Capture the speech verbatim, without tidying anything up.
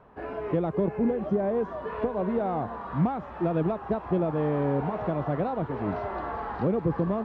que la corpulencia es todavía más la de Black Cat que la de Máscara Sagrada, Jesús. Bueno, pues tomando